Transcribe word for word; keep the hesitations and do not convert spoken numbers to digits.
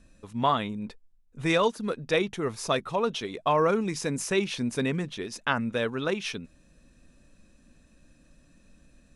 of mind. The ultimate data of psychology are only sensations and images and their relation.